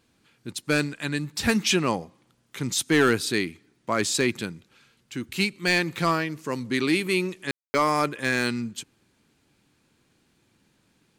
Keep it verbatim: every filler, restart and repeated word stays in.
It's been an intentional conspiracy by Satan to keep mankind from believing in God and